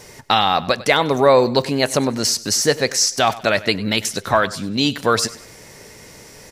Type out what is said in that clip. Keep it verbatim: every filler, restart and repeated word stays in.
Uh, but down the road, looking at some of the specific stuff that I think makes the cards unique versus